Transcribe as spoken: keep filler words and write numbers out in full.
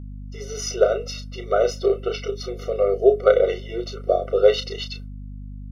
Dieses Land die meiste Unterstützung von Europa erhielt, war berechtigt.